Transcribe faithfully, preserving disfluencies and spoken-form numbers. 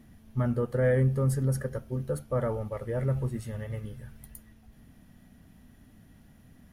Mandó traer entonces las catapultas para bombardear la posición enemiga.